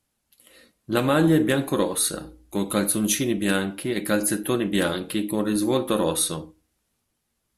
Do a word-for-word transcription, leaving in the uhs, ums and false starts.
La maglia è biancorossa, con calzoncini bianchi e calzettoni bianchi con risvolto rosso.